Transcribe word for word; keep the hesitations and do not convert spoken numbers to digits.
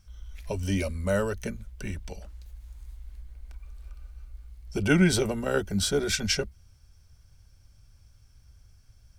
of the American people. The duties of American citizenship